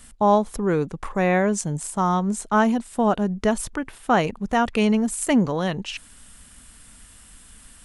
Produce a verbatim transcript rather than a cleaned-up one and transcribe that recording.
All through the prayers and psalms I had fought a desperate fight without gaining a single inch.